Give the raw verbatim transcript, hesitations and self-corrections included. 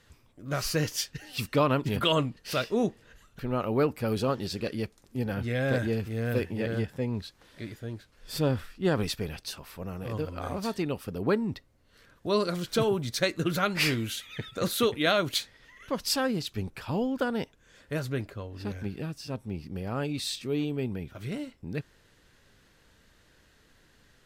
That's it. You've gone, haven't you? You've gone. It's like, ooh. You're out of Wilco's, aren't you, to get your, you know, yeah, get your, yeah, th- yeah. Get your things. Get your things. So, yeah, but it's been a tough one, hasn't it? Oh, I've had enough of the wind. Well, I was told you take those Andrews. They'll sort you out. But I tell you, it's been cold, hasn't it? It has been cold, it's yeah. Had me, it's had me, my eyes streaming. Me. Have you? No.